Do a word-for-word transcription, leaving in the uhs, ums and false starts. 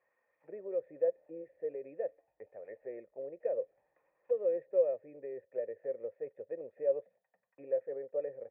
rigurosidad y celeridad, establece el comunicado. Todo esto a fin de esclarecer los hechos denunciados y las eventuales